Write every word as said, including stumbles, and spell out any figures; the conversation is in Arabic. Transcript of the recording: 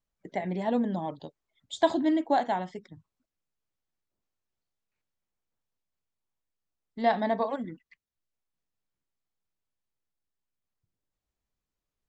تعمليها لهم النهارده، مش تاخد منك وقت على فكره. لا، ما انا بقول لك.